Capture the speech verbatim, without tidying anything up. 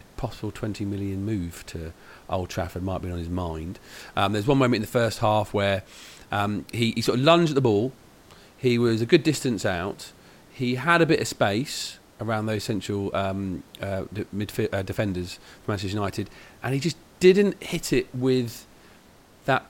possible twenty million move to Old Trafford might be on his mind. Um, there's one moment in the first half where um, he, he sort of lunged at the ball. He was a good distance out. He had a bit of space around those central um, uh, midf- uh, defenders for Manchester United, and he just didn't hit it with that